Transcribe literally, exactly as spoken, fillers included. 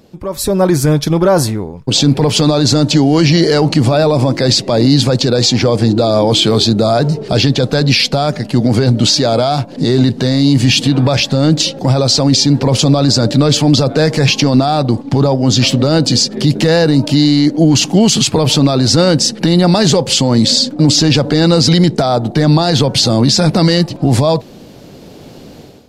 profissionalizante no Brasil. O ensino profissionalizante hoje é o que vai alavancar esse país, vai tirar esses jovens da ociosidade. A gente até destaca que o governo do Ceará, ele tem investido bastante com relação ao ensino profissionalizante. Nós fomos até questionados por alguns estudantes que querem que os cursos profissionalizantes tenham mais opções, não seja apenas limitado, tenha mais opção. E certamente o Walter